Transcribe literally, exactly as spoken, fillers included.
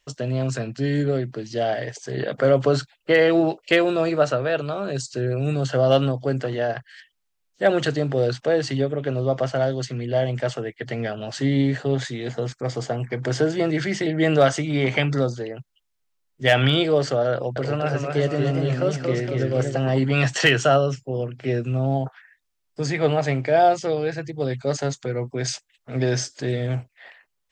pues, tenía un sentido y pues ya, este, ya, pero pues, ¿qué, u- qué uno iba a saber, ¿no? Este, uno se va dando cuenta ya, ya mucho tiempo después y yo creo que nos va a pasar algo similar en caso de que tengamos hijos y esas cosas, aunque pues es bien difícil viendo así ejemplos de, de amigos o, o O personas así que ya personas que ya tienen tienen hijos hijos que que luego luego están ahí bien estresados porque no, sus hijos no hacen caso, ese tipo de cosas, pero pues, este...